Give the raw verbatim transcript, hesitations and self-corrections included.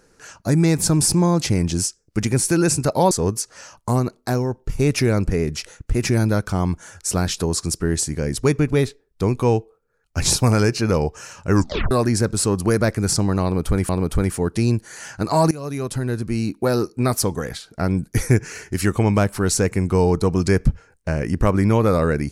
I made some small changes, but you can still listen to all episodes on our Patreon page, patreon.com slash those conspiracy guys. Wait, wait, wait. Don't go. I just want to let you know, I recorded all these episodes way back in the summer and autumn of twenty fourteen, and all the audio turned out to be, well, not so great. And if you're coming back for a second go double dip, uh, you probably know that already.